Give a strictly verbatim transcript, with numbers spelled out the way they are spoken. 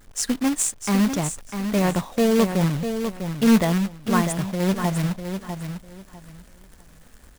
Sweetness and depth, they are the whole of woman. In them lies the whole of heaven.